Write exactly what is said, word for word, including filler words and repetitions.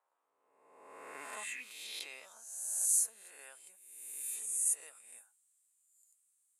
Judicaire, Solberg, Flemmingsberg.